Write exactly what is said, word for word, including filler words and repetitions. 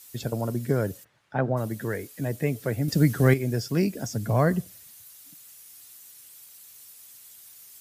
I don't want to be good. I want to be great. And I think for him to be great in this league as a guard,